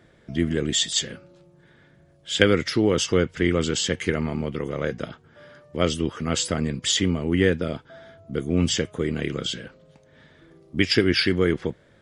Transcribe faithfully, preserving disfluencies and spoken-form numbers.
divlje lisice. Sever čuva svoje prilaze sekirama modroga leda, vazduh nastanjen psima ujeda begunce koji nailaze. Bičevi šibaju po